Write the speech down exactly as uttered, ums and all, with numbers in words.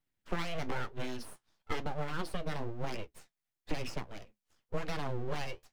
praying about this, uh, but we're also going to wait patiently. We're going to wait